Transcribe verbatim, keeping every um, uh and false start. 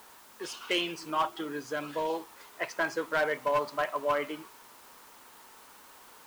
pains not to resemble expensive private balls by avoiding